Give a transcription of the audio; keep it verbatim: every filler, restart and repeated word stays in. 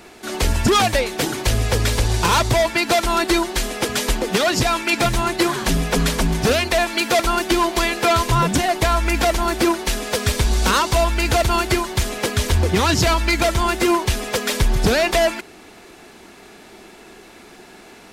Twende. Hapo mikono juu. Nyosha mikono juu. Twende mikono juu. Mwendo mateka mikono juu. Hapo mikono juu. Nyosha mikono juu. Twende.